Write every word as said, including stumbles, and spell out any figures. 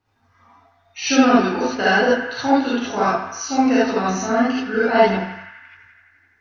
Chemin de Courtade, trente-trois, cent quatre-vingt-cinq Le Haillon